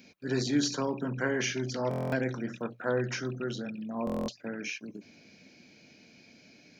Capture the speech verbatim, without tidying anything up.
It is used to open parachutes automatically for paratroopers and novice parachutists.